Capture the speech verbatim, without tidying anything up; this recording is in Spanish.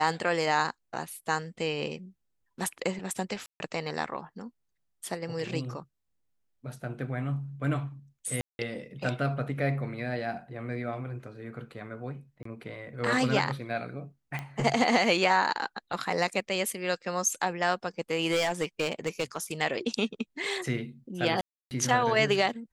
cilantro le da bastante, bast- es bastante fuerte en el arroz, ¿no? Sale muy Ok, rico. bastante bueno. Bueno, eh, Eh, tanta plática de comida ya, ya me dio hambre, entonces yo creo que ya me voy. Tengo que, me voy a Ah, poner a ya. cocinar algo. Ya, ojalá que te haya servido lo que hemos hablado para que te dé ideas de qué, de qué cocinar hoy. Sí, sale. Ya, Muchísimas chao, gracias. Edgar.